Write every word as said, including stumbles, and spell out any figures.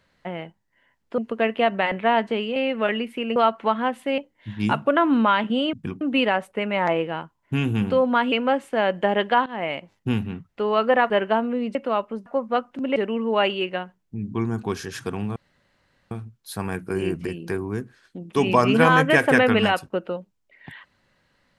है, तुम पकड़ के आप बांद्रा आ जाइए, वर्ली सीलिंग, तो आप वहां से जी। आपको ना बिल्कुल। माहिम भी रास्ते में आएगा। हम्म हम्म तो माही फेमस दरगाह है। हम्म हम्म। तो अगर आप दरगाह में भी जाए तो आप उसको वक्त मिले जरूर हो आइएगा। बिल्कुल, मैं कोशिश करूंगा समय को जी जी। देखते हुए। तो जी जी बांद्रा हाँ, में अगर क्या क्या समय करना मिला चाहिए? आपको तो